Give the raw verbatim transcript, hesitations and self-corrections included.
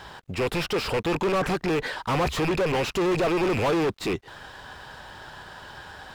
যথেষ্ট সতর্ক না থাকলে আমার ছবিটা নষ্ট হয়ে যাবে বলে ভয় হচ্ছে।